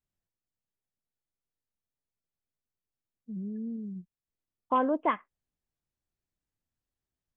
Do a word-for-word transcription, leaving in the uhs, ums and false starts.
อืมพอรู้จัก